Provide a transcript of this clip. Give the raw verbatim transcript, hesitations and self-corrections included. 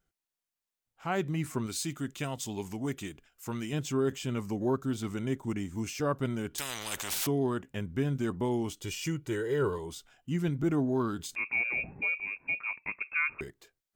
Hide me from the secret counsel of the wicked, from the insurrection of the workers of iniquity, who sharpen their tongue like a sword and bend their bows to shoot their arrows, even bitter words.